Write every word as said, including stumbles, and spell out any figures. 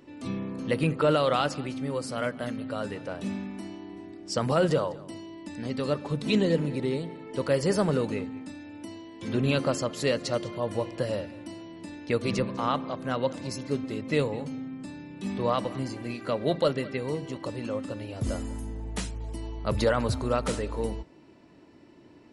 लेकिन कल और आज के बीच में वो सारा टाइम निकाल देता है। संभल जाओ, नहीं तो अगर खुद की नजर में गिरे तो कैसे संभलोगे। दुनिया का सबसे अच्छा तोहफा वक्त है, क्योंकि जब आप अपना वक्त किसी को देते हो तो आप अपनी जिंदगी का वो पल देते हो जो कभी लौट कर नहीं आता। अब जरा मुस्कुरा कर देखो।